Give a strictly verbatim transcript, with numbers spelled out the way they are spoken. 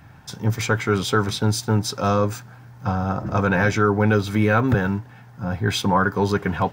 infrastructure as a service instance of, uh, of an Azure Windows V M, then uh, here's some articles that can help